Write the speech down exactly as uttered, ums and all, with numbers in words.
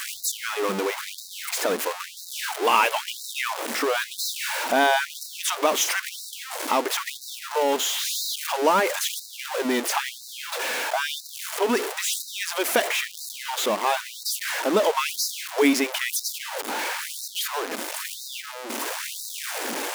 on the way telephone live on the trends. Um, talk about stripping. I'll be talking the most polite in the entire uh, public disease of infection. Also highly and little mice wheezing cases.